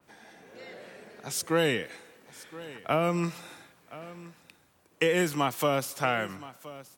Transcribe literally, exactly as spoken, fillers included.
That's great. That's great. Um, um, it is my first time. It is my first